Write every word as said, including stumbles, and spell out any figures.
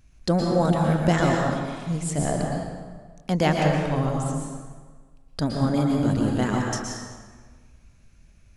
"Don't want her about," he said, and after a pause, "Don't want anybody about."